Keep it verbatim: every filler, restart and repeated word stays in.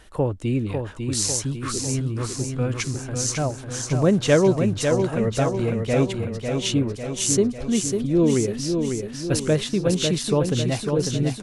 Cordelia, Cordelia was secretly in love with Bertram herself, and when Geraldine told her about the engagement, she was simply furious, especially when she saw the necklace